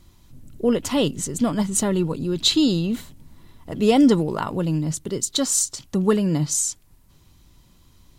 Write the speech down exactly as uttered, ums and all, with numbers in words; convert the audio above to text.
all it takes. It's not necessarily what you achieve at the end of all that willingness, but it's just the willingness